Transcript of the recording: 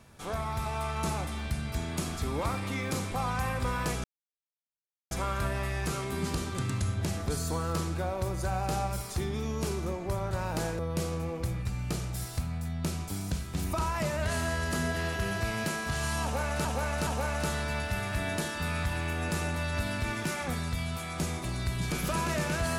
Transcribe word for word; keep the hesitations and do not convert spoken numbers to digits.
To occupy my time. This one goes out to the one I love. Fire. Fire.